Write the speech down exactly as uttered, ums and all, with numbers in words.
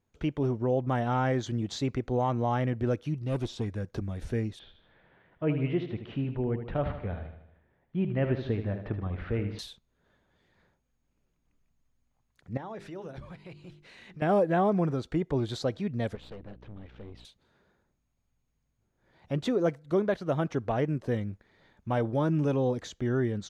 people who rolled my eyes when you'd see people online who'd be like, you'd never say that to my face. Oh, you're just a keyboard tough guy. You'd never say that to my face. Now I feel that way. now, now I'm one of those people who's just like, you'd never say that to my face. And two, like, going back to the Hunter Biden thing, my one little experience